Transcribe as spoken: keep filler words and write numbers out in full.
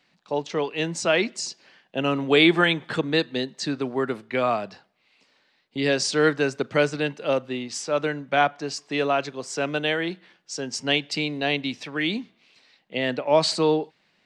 cultural insights, and unwavering commitment to the Word of God. He has served as the president of the Southern Baptist Theological Seminary since nineteen ninety-three, and also